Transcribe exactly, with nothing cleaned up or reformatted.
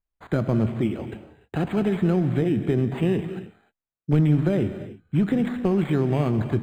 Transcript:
Step on the field. That's why there's no vape in team. When you vape, you can expose your lungs to